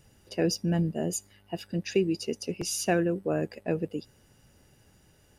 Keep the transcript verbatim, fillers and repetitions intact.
Those members have contributed to his solo work over the years.